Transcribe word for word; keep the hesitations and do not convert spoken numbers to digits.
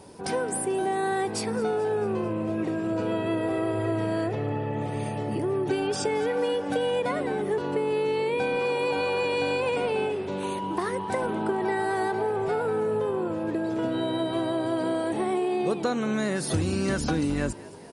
तन में सुइया सुइया